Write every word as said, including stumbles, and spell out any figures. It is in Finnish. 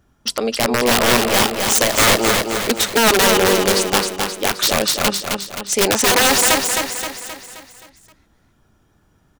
mikä mulla on, ja se on yksi kuunnelluimmista jaksoissa siinä sarjassa.